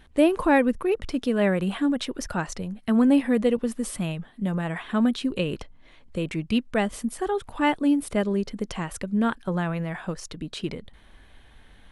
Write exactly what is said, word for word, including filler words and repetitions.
They inquired with great particularity how much it was costing, and when they heard that it was the same, no matter how much you ate, they drew deep breaths and settled quietly and steadily to the task of not allowing their host to be cheated.